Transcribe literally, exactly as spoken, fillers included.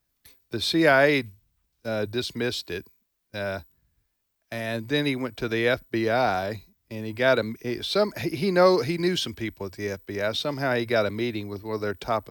The C I A uh, dismissed it, uh, and then he went to the F B I, and he got a some. He know he knew some people at the F B I. Somehow he got a meeting with one of their top